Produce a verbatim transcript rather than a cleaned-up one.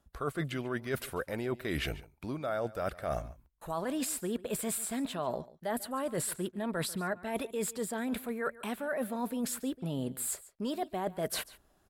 Perfect jewelry gift for any occasion. Blue Nile dot com. Quality sleep is essential. That's why the Sleep Number Smart Bed is designed for your ever-evolving sleep needs. Need a bed that's